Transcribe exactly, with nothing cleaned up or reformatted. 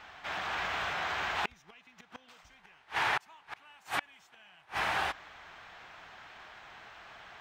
He's waiting to pull the trigger. Top class finish there.